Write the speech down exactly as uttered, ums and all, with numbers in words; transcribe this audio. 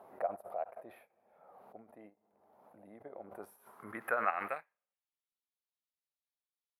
ganz praktisch um die Liebe, um das Miteinander.